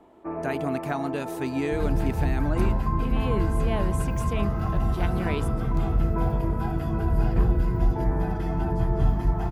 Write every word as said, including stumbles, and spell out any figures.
Date on the calendar for you and for your family? It is, yeah, the sixteenth of January.